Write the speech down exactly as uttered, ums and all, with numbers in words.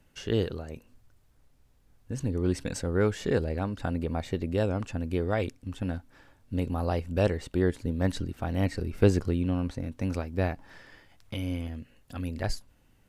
shit, like, this nigga really spent some real shit. Like, I'm trying to get my shit together. I'm trying to get right. I'm trying to make my life better spiritually, mentally, financially, physically, you know what I'm saying? Things like that. And, I mean, that's